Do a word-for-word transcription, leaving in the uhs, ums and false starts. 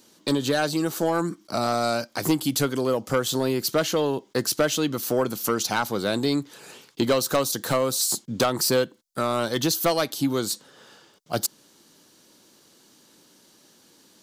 in a Jazz uniform. Uh, I think he took it a little personally, especially, especially before the first half was ending. He goes coast to coast, dunks it. Uh, it just felt like he was a